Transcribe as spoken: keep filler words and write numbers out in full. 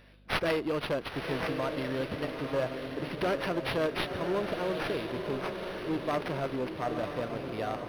stay at your church because you might be really connected there. But if you don't have a church, come along to L M C because we'd love to have you as part of our family here.